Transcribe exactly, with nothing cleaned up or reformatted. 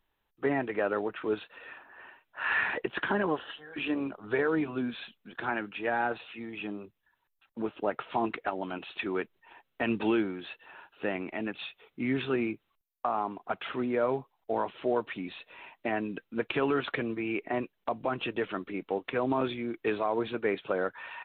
band together, which was, it's kind of a fusion, very loose kind of jazz fusion with like funk elements to it and blues thing. And it's usually um, a trio or a four piece. And the Killers can be and a bunch of different people. Kilmo's is always the bass player.